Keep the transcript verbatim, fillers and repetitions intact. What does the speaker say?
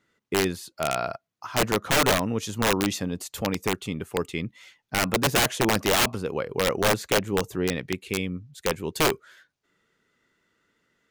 is uh, hydrocodone, which is more recent. It's twenty thirteen to fourteen. Uh, but this actually went the opposite way, where it was Schedule three and it became Schedule two.